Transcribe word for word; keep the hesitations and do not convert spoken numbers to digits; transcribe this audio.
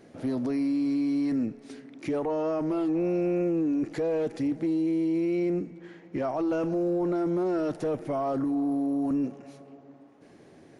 حافظين كراما كاتبين يعلمون ما تفعلون.